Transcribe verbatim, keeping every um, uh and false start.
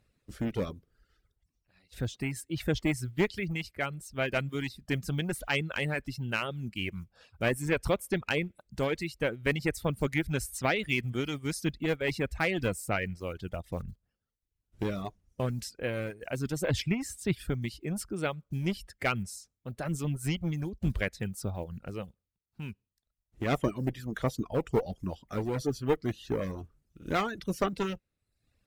gefühlt haben. Ich verstehe es ich versteh's wirklich nicht ganz, weil dann würde ich dem zumindest einen einheitlichen Namen geben. Weil es ist ja trotzdem eindeutig, da, wenn ich jetzt von Forgiveness zwei reden würde, wüsstet ihr, welcher Teil das sein sollte davon. Ja. Und äh, also das erschließt sich für mich insgesamt nicht ganz. Und dann so ein sieben-Minuten-Brett hinzuhauen. Also, hm. Ja, vor allem auch mit diesem krassen Outro auch noch. Also das ist wirklich, äh, ja, interessante